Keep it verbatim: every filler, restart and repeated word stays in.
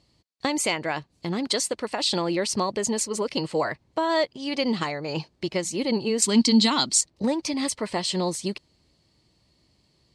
I'm Sandra, and I'm just the professional your small business was looking for. But you didn't hire me because you didn't use LinkedIn Jobs. LinkedIn has professionals you